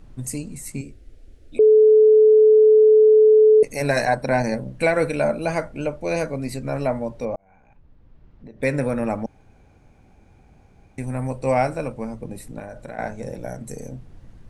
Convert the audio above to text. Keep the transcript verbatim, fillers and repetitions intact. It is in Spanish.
Sí, sí. En la, atrás, eh, claro que la, la, la puedes acondicionar la moto. a- Depende, bueno, la moto. Si es una moto alta, lo puedes acondicionar atrás y adelante.